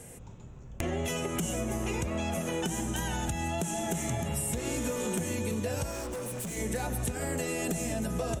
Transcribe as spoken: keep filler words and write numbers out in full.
Single drinking doubles, teardrops turning in the book.